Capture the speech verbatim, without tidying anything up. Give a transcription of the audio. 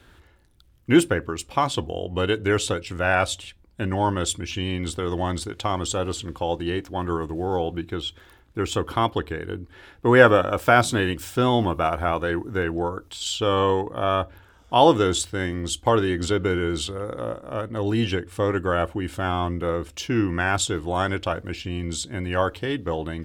Newspaper is possible, but it, they're such vast, enormous machines. They're the ones that Thomas Edison called the eighth wonder of the world because they're so complicated. But we have a, a fascinating film about how they, they worked. So uh, all of those things, part of the exhibit is a, a, an elegiac photograph we found of two massive linotype machines in the arcade building